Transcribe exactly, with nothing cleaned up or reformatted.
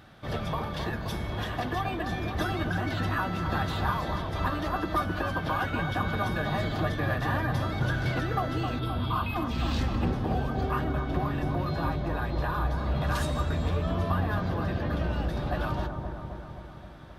And don't even, don't even mention how these guys shower. I mean, they have to probably fill up a body and dump it on their heads like they're an animal. And you know me, I am shit in boards. I am a toilet bowl guy till I die. And I am a brigade. My asshole is clean. I love it.